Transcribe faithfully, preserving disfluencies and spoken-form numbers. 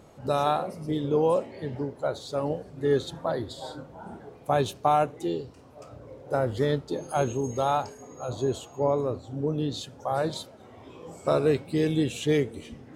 da melhor educação desse país. Faz parte da gente ajudar as escolas municipais para que ele chegue